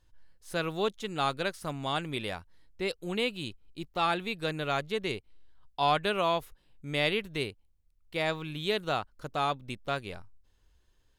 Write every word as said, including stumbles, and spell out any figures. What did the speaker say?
सर्वोच्च नागरक सम्मान मिलेआ ते उ'नें गी इतालवी गणराज्य दे order of merit related Cavalier दा खताब दित्ता गेआ।